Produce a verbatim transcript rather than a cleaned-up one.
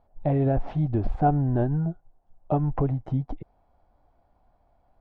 Elle est la fille de Sam Nunn, homme politique.